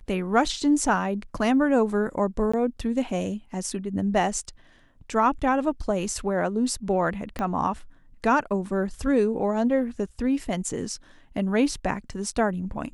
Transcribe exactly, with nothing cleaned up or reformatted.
They rushed inside, clambered over or burrowed through the hay, as suited them best, dropped out of a place where a loose board had come off, got over, through, or under the three fences, and raced back to the starting point.